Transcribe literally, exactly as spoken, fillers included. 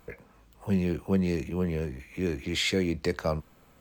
when you when you when you, you, you show your dick on